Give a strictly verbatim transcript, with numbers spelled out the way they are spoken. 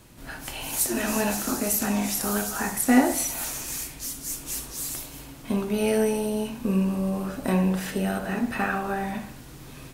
Okay, so now I'm going to focus on your solar plexus and really move and feel that power